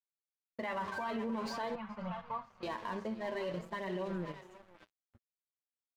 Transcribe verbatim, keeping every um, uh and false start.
Trabajó algunos años en Escocia antes de regresar a Londres.